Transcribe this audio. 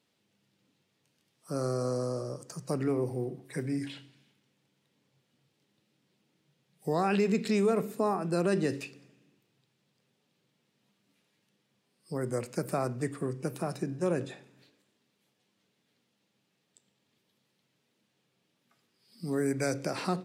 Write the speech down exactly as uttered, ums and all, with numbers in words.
تطلعه كبير. وأعلي ذكري وارفع درجتي، وإذا ارتفع الذكر ارتفعت الدرجة، وإذا تحقق